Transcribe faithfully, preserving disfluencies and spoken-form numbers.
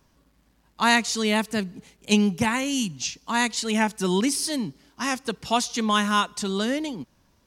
I actually have to engage. I actually have to listen. I have to posture my heart to learning.